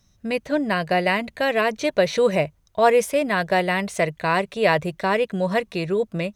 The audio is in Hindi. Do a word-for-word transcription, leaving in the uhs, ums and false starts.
मिथुन नागालैंड का राज्य पशु है और इसे नागालैंड सरकार की आधिकारिक मुहर के रूप में